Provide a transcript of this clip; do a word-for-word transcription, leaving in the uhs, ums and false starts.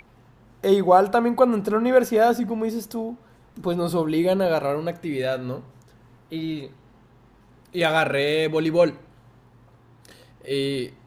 E igual también cuando entré a la universidad, así como dices tú, pues nos obligan a agarrar una actividad, ¿no? Y, y agarré voleibol. Y